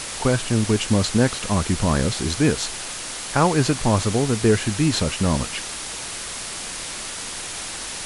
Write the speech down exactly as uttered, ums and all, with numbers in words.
question which must next occupy us is this: how is it possible that there should be such knowledge?